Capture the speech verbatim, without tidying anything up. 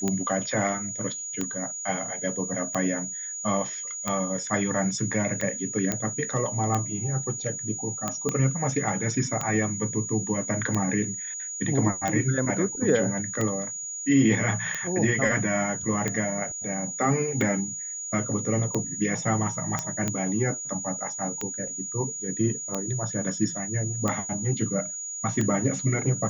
bumbu kacang, terus juga uh, ada beberapa yang uh, uh, sayuran segar kayak gitu ya. Tapi kalau malam ini aku cek di kulkasku ternyata masih ada sisa ayam betutu buatan kemarin. Jadi kemarin oh, ada kunjungan ya? keluar. Iya, oh, jadi oh. ada keluarga datang dan uh, kebetulan aku biasa masak masakan Bali ya, tempat asalku kayak gitu. Jadi uh, ini masih ada sisanya. Bahannya juga masih banyak sebenarnya, Pak.